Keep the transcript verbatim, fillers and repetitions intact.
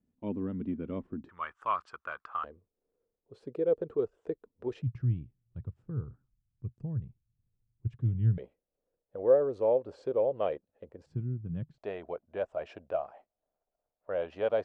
All the remedy that offered to my thoughts at that time was to get up into a thick, bushy tree, like a fir, but thorny, which grew near me, and where I resolved to sit all night and consider the next day what death I should die. For as yet I